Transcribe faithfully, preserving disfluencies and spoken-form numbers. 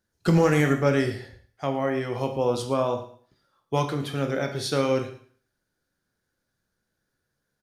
Good morning, everybody. How are you? Hope all is well. Welcome to another episode